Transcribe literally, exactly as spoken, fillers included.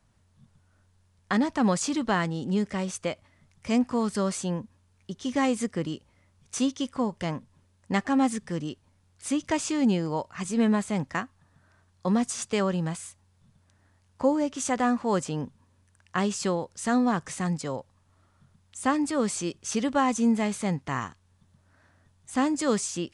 あなたもシルバーに入会して健康増進、生きがいづくり、地域貢献、仲間づくり、追加収入を始めませんか？お待ちしております。公益社団法人愛称サンワーク三条、三条市シルバー人材センター、三条市